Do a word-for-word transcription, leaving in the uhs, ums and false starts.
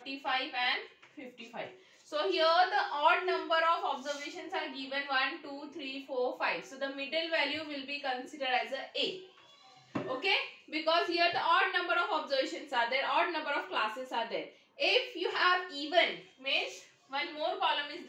fifty-five and fifty-five. So here the odd number of observations are given one, two, three, four, five. So the middle value will be considered as a A. Okay, because here the odd number of observations are there, odd number of classes are there. If you have even, means one more column is